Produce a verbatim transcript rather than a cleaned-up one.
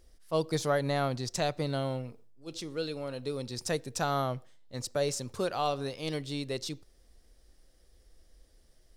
focus right now and just tap in on what you really want to do and just take the time and space and put all of the energy that you